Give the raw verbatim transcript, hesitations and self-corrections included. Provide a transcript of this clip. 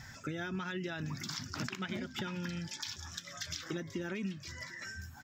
Kaya mahal yan kasi mahirap siyang tilad-tilarin.